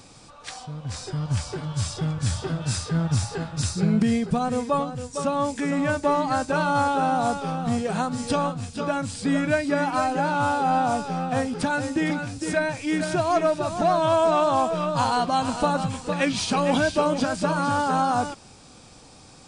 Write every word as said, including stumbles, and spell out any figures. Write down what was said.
بی پروا ساقی با ادب، بی همتا در سیره عرب، ای تندی سه ایثار و وفا، ابوالفضل ای شاه با جزد.